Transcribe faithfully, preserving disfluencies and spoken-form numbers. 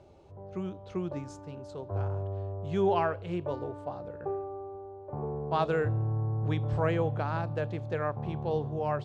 through, through these things, oh God. You are able, oh Father. Father, we pray, oh God, that if there are people who are